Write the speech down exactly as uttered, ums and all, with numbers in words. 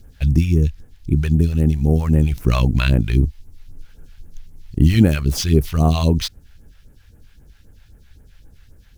idea you've been doing any more than any frog might do. You never see frogs